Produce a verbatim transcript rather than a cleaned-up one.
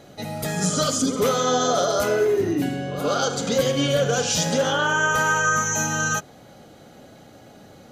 Засыпай под пение дождя.